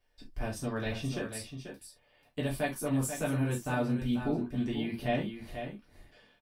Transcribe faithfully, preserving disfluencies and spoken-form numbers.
personal relationships. It affects almost seven hundred thousand people in the U K.